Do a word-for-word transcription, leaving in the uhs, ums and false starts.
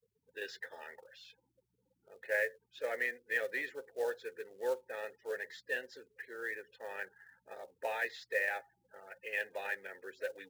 this Congress. Okay? So, I mean, you know, these reports have been worked on for an extensive period of time uh, by staff uh, and by members that we